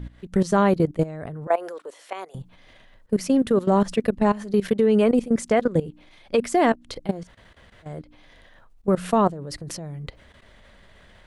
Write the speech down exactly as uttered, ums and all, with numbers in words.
He presided there and wrangled with Fanny, who seemed to have lost her capacity for doing anything steadily, except, as he said, where father was concerned.